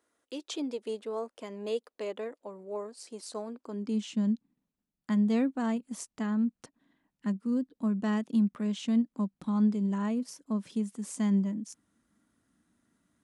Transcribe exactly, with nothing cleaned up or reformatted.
Each individual can make better or worse his own condition and thereby stamp a good or bad impression upon the lives of his descendants.